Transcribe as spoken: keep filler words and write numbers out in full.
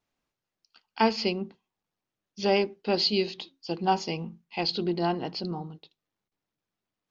I think they perceived that nothing has to be done at the moment.